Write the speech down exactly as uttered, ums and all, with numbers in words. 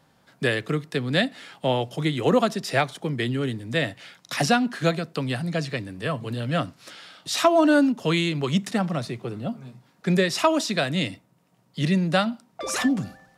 네, 그렇기 때문에 어, 거기에 여러 가지 제약 조건 매뉴얼이 있는데 가장 극악이었던 게 한 가지가 있는데요. 뭐냐면 샤워는 거의 뭐 이틀에 한 번 할 수 있거든요. 네. 근데 샤워 시간이 일 인당 삼 분.